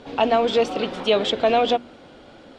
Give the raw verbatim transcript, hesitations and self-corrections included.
Она уже среди девушек, она уже